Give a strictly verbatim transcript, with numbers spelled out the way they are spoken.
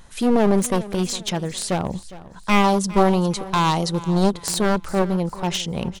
A few moments they faced each other so, eyes burning into eyes with mute, soul-probing and questioning,